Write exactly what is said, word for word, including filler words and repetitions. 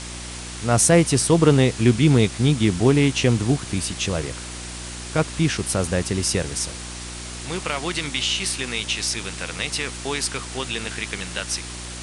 На сайте собраны любимые книги более чем двух тысяч человек. Как пишут создатели сервиса: мы проводим бесчисленные часы в интернете в поисках подлинных рекомендаций.